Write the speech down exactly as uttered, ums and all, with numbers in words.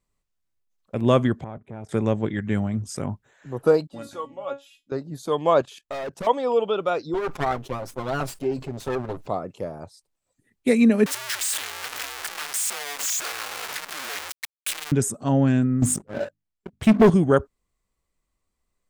I love your podcast. I love what you're doing. So, well, thank you so much. Thank you so much. Uh, tell me a little bit about your podcast, the Last Gay Conservative Podcast. Yeah, you know, it's Candace Owens, uh, people who rep